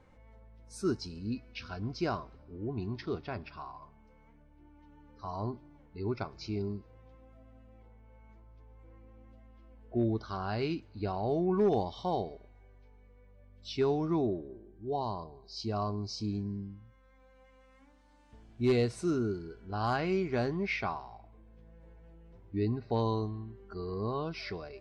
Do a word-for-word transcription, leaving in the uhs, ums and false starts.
四级沉将无名彻战场。唐·刘长卿。古台摇落后，秋入望乡心。也似来人少，云峰隔水